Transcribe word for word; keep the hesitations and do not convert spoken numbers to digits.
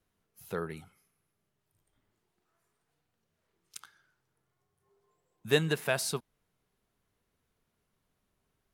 thirty. Then the festival